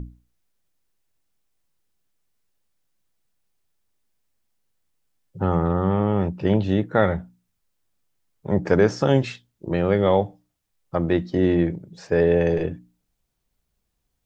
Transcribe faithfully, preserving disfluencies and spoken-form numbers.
Ah, entendi, cara. Interessante, bem legal saber que você